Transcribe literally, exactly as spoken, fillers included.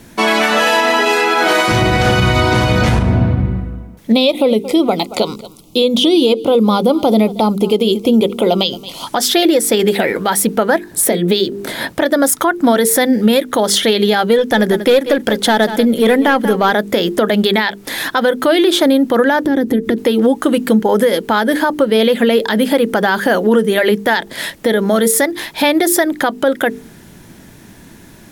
நேயர்களுக்கு வணக்கம். இன்று ஏப்ரல் மாதம் பதினெட்டாம் தேதி திங்கட்கிழமை. ஆஸ்திரேலிய செய்திகள் வாசிப்பவர் செல்வி. பிரதமர் ஸ்காட் மோரிசன் மேற்கு ஆஸ்திரேலியாவில் தனது தேர்தல் பிரச்சாரத்தின் இரண்டாவது வாரத்தை தொடங்கினார். அவர் கோயிலிஷனின் பொருளாதார திட்டத்தை ஊக்குவிக்கும் போது பாதுகாப்பு வேலைகளை அதிகரிப்பதாக உறுதியளித்தார். திரு மோரிசன் ஹெண்டர்சன் கப்பல் கட்